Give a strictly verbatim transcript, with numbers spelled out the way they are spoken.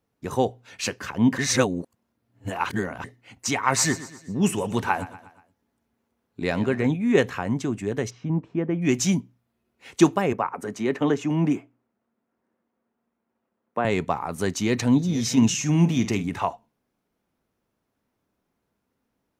以后是坎坷事务，啊，家事无所不谈。两个人越谈就觉得心贴得越近，就拜把子结成了兄弟。拜把子结成异姓兄弟这一套，